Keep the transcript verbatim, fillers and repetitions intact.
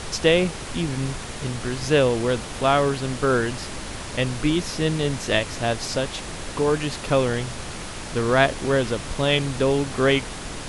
stay even in Brazil, where the flowers and birds and beasts and insects have such gorgeous coloring. The rat wears a plain dull gray